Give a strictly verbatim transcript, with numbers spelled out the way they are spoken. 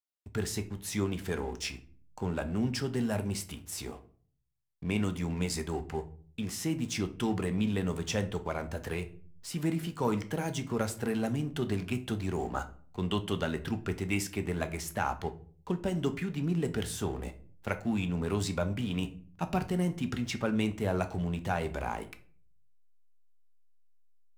persecuzioni feroci, con l'annuncio dell'armistizio. Meno di un mese dopo, il sedici ottobre millenovecentoquarantatré, si verificò il tragico rastrellamento del ghetto di Roma, condotto dalle truppe tedesche della Gestapo, colpendo più di mille persone, fra cui numerosi bambini, appartenenti principalmente alla comunità ebraica.